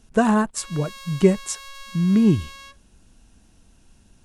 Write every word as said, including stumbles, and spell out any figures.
That's what gets me.